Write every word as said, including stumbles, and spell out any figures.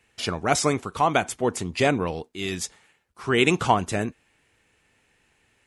Wrestling for combat sports in general is creating content